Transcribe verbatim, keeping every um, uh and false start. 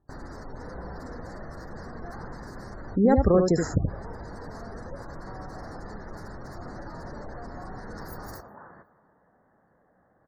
Я против.